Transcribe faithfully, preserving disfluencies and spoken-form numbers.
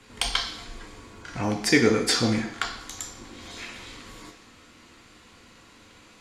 然后这个的侧面，